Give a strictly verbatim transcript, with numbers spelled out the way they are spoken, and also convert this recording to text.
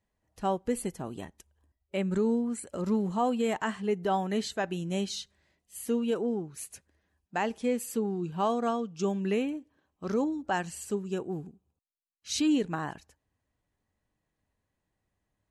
تا بستاید. امروز روحای اهل دانش و بینش سوی اوست، بلکه سویها را جمله رو بر سوی او. شیرمرد.